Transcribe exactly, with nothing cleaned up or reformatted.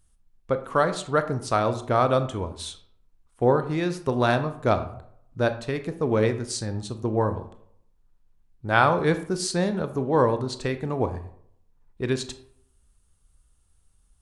But Christ reconciles God unto us, for he is the Lamb of God, that taketh away the sins of the world. Now if the sin of the world is taken away, it is t-